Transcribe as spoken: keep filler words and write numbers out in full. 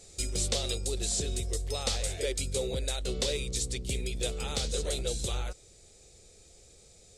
He responded with a silly reply. Baby going out the way just to give me the odds. There ain't no lie.